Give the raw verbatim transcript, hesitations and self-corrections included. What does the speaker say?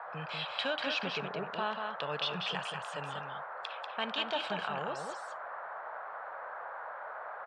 Türkisch mit dem Opa, Deutsch im Klassenzimmer. Man geht davon aus,